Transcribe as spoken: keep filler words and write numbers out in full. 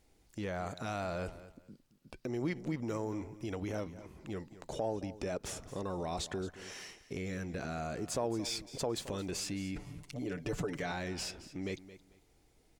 Yeah. Uh, I mean, we've, we've known, you know, we have, you know, quality depth on our roster, and uh, it's always, it's always fun to see, you know, different guys make